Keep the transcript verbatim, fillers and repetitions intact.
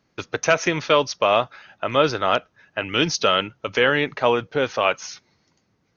of potassium feldspar, amazonite, and moonstone are variant-colored perthites.